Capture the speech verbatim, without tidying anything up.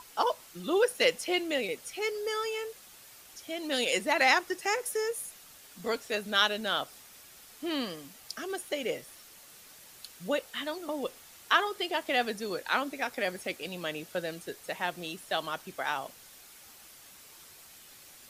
Oh, Lewis said ten million. ten million? ten million. Is that after taxes? Brooke says not enough. Hmm. I'm going to say this. What? I don't know. I don't think I could ever do it. I don't think I could ever take any money for them to, to have me sell my people out.